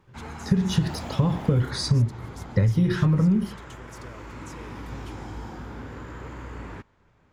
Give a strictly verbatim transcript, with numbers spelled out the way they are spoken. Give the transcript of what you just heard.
Тэр чигт тоохгүй орхисон далий хамар нь л